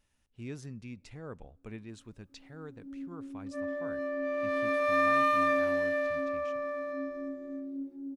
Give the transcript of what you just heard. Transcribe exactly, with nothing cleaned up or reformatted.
He is indeed terrible, but it is with a terror that purifies the heart and keeps the life in the hour of temptation.